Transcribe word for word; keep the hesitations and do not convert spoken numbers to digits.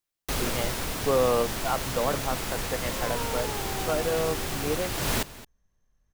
हैं, तो आप दौड़ भाग सकते हैं सड़क पर, पर मेरे